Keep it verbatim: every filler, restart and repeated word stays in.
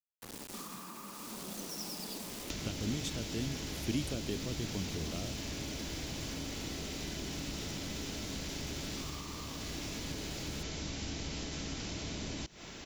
Dacă nu ești atent, frica te poate controla